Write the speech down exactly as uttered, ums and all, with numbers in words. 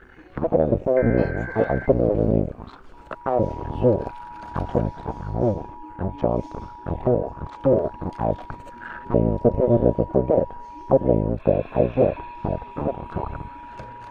and Johnson, and Hall, and Stewart, and Tyson, things that he would never forget, but things that I get at other times.